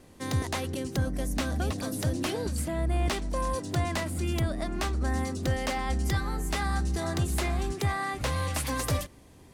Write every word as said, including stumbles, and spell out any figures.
I can focus more focus on you. Turn it up when I see you in my mind, but I don't stop. Don't